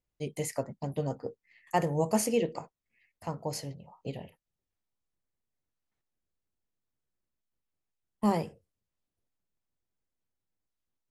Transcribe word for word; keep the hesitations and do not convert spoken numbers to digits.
じですかね、なんとなく。あ、でも若すぎるか。観光するには、いろいろ。はい。